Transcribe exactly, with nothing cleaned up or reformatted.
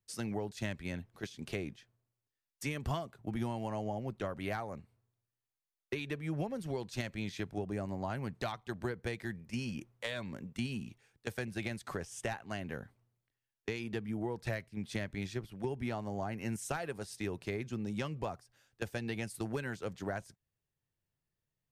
Wrestling World Champion Christian Cage. C M Punk will be going one-on-one with Darby Allin. A E W Women's World Championship will be on the line with Doctor Britt Baker, D M D, defends against Chris Statlander. The A E W World Tag Team Championships will be on the line inside of a steel cage when the Young Bucks defend against the winners of Jurassic